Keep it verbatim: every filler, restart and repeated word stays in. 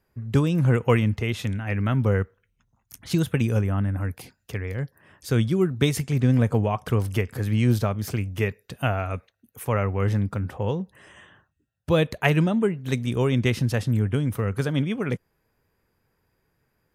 doing her orientation, I remember she was pretty early on in her c- career. So you were basically doing like a walkthrough of Git, because we used obviously Git uh, for our version control. But I remember like the orientation session you were doing for her, because I mean, we were like